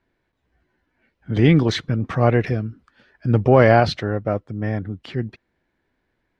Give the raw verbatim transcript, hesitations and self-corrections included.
The Englishman prodded him, and the boy asked her about the man who cured people.